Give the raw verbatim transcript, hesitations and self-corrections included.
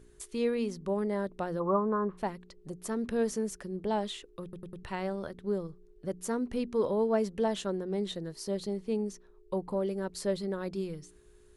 This theory is borne out by the well-known fact that some persons can blush or pale at will, that some people always blush on the mention of certain things or calling up certain ideas.